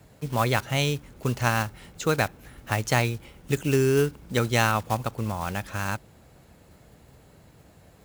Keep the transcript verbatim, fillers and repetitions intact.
หมออยากให้คุณทาช่วยแบบหายใจลึกๆยาวๆพร้อมกับคุณหมอนะครับ